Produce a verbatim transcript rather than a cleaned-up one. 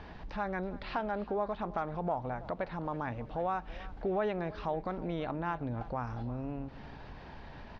ถ้างั้นถ้างั้นกูว่าก็ทำตามที่เขาบอกแหละก็ไปทำมาใหม่เพราะว่ากูว่ายังไงเขาก็มีอำนาจเหนือกว่ามึง